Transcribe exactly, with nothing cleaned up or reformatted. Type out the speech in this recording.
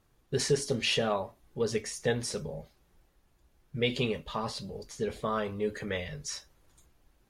The system shell was extensible, making it possible to define new commands.